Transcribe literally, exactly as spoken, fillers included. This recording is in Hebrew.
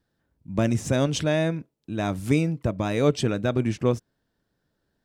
בניסיון שלהם להבין את הבעיות של ה-דאבליו שלוש עשרה.